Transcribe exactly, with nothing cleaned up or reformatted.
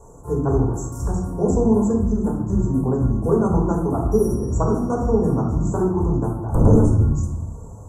ていたようです。しかし放送後のせんきゅうひゃくきゅうじゅうごねんにこれらの態度がテレビで差別的表現が禁止されることになった家康に